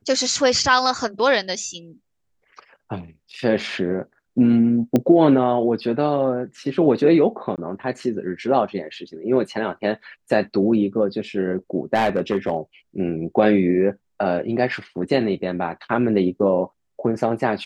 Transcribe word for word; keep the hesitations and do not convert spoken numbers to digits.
就是会伤了很多人的心。哎，确实，嗯，不过呢，我觉得其实我觉得有可能他妻子是知道这件事情的，因为我前两天在读一个就是古代的这种，嗯，关于呃，应该是福建那边吧，他们的一个婚丧嫁娶